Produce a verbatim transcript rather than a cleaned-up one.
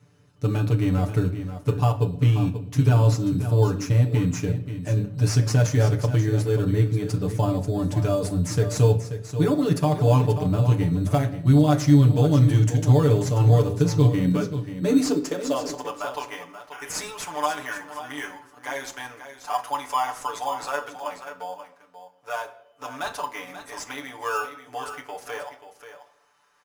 the mental game after the Papa B two thousand four championship and the success you had a couple of years later making it to the Final Four in two thousand six. So we don't really talk a lot about the mental game. In fact, we watch you and Bolin do tutorials on more of the physical game, but maybe some tips on some of the mental game. It seems from what I'm hearing from you, a guy who's been top twenty-five for as long as I've been playing pinball, that the mental game is maybe where most people fail.